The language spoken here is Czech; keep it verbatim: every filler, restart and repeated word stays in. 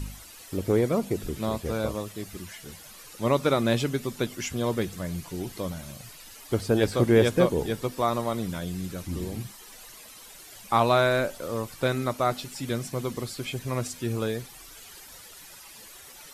No to je velký průšvih. No to jako. je velký průšvih. Ono teda ne, že by to teď už mělo být venku, to ne. To se neshoduje s tebou. Je to plánovaný na jiný datum. Hmm. Ale v ten natáčecí den jsme to prostě všechno nestihli.